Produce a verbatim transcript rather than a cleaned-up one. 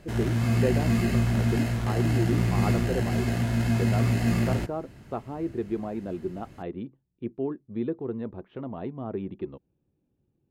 അരിയൊരു ആഡംബരമായിരുന്നു. എന്നാൽ സർക്കാർ സഹായദ്രവ്യമായി നൽകുന്ന അരി ഇപ്പോൾ വില കുറഞ്ഞ ഭക്ഷണമായി മാറിയിരിക്കുന്നു.